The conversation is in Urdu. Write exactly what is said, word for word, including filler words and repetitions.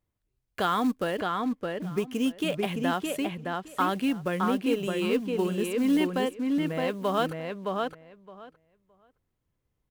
کام پر کام پر بکری کے اہداف سے آگے بڑھنے کے لیے بونس ملنے پر میں بہت بہت